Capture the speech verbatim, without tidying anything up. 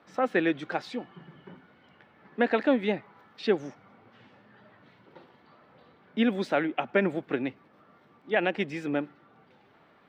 Ça, c'est l'éducation. Mais quelqu'un vient chez vous. Il vous salue, à peine vous prenez. Il y en a qui disent même,